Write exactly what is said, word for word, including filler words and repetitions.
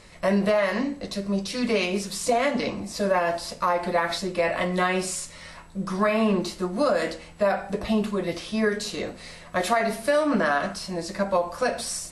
And then it took me two days of sanding so that I could actually get a nice grain to the wood that the paint would adhere to. I tried to film that, and there's a couple of clips